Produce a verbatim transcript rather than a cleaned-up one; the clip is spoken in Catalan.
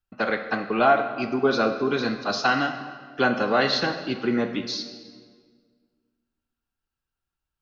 Planta rectangular i dues altures en façana, planta baixa i primer pis.